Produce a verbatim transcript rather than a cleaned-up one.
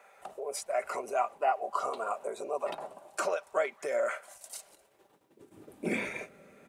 Once that comes out, that will come out. There's another clip right there.